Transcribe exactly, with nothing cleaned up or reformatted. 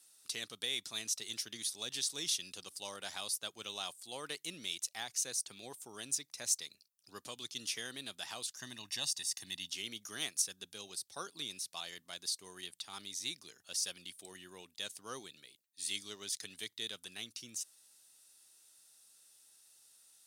Tampa Bay plans to introduce legislation to the Florida House that would allow Florida inmates access to more forensic testing. Republican chairman of the House Criminal Justice Committee, Jamie Grant, said the bill was partly inspired by the story of Tommy Ziegler, a seventy-four-year-old death row inmate. Ziegler was convicted of the nineteen